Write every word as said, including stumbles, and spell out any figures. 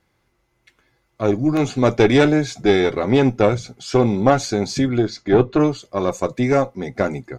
Algunos materiales de herramientas son más sensibles que otros a la fatiga mecánica.